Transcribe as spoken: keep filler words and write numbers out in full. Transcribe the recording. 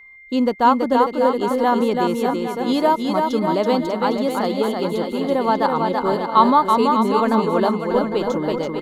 இந்த தாக்குதலுக்கு இஸ்லாமிய தேசம், ஈராக் மற்றும் லெவன்ட் ஐ எஸ் ஐ எல் என்ற தீவிரவாத அமைப்பு அமாக் செய்தி நிறுவனம் மூலம் பொறுப்பேற்றுள்ளது.